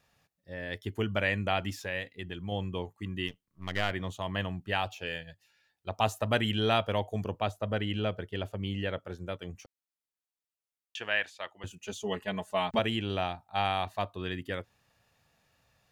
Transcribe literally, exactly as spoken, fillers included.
eh, che quel brand ha di sé e del mondo. Quindi magari, non so, a me non piace la pasta Barilla, però compro pasta Barilla perché la famiglia è rappresentata in un certo viceversa, come è successo qualche anno fa. Barilla ha fatto delle dichiarazioni